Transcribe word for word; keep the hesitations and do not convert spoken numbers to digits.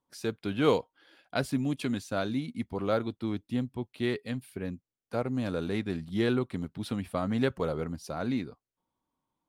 excepto yo. Hace mucho me salí y por largo tuve tiempo que enfrentarme a la ley del hielo que me puso mi familia por haberme salido.